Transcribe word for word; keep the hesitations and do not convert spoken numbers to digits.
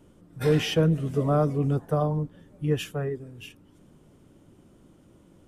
deixando de lado o Natal e as feiras